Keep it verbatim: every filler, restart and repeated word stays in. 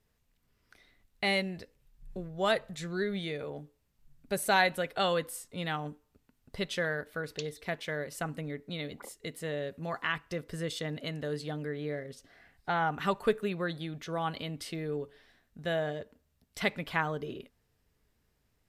And what drew you besides like, oh, it's, you know, pitcher, first base, catcher, something you're, you know, it's, it's a more active position in those younger years. Um, how quickly were you drawn into the technicality?